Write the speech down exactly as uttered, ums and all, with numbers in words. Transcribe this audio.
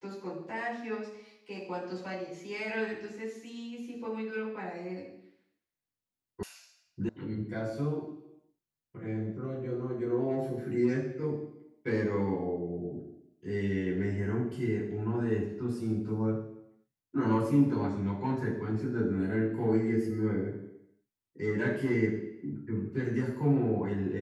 contagios, que cuántos fallecieron, entonces sí, sí fue muy duro para él. En mi caso, por ejemplo, yo no, yo no sufrí esto, pero eh, me dijeron que uno de estos síntomas, no, no síntomas, sino consecuencias de tener el covid diecinueve era que tú perdías como el,